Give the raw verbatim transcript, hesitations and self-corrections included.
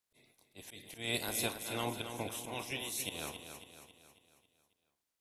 Effectuer un certain nombre de fonctions judiciaires.